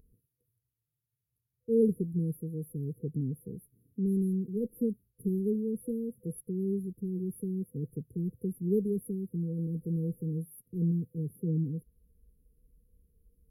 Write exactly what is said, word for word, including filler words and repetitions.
old hypnosis or self-hypnosis, meaning what you tell yourself, the stories you tell yourself, what you practice with yourself in your imagination is a form of